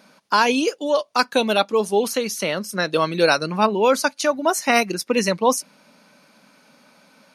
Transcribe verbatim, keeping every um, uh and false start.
Aí o, a Câmara aprovou os seiscentos, né, deu uma melhorada no valor, só que tinha algumas regras. Por exemplo,